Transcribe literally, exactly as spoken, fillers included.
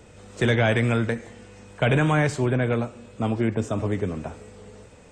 ചില കാര്യങ്ങളുടെ കഠിനമായ സൂചനകൾ നമുക്ക് ചുറ്റും സംഭവിക്കുന്നുണ്ട്.